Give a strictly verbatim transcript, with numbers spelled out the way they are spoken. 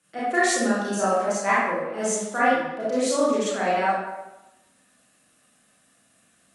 At first the monkeys all pressed backward, as if frightened, but their soldiers cried out,